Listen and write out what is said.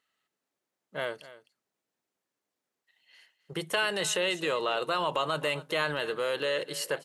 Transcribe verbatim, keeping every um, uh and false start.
Evet. Bir tane şey diyorlardı ama bana denk gelmedi. Böyle işte